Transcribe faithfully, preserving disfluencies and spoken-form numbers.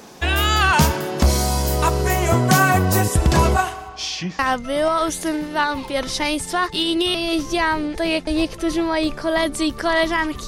Ja było ustępowałam pierwszeństwa i nie jeździłam tak jak niektórzy moi koledzy i koleżanki.